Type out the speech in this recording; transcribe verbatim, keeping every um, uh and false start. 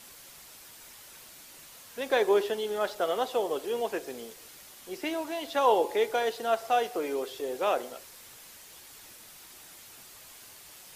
前回ご一緒に見ましたなな章のじゅうご節に、偽預言者を警戒しなさいという教えがあります。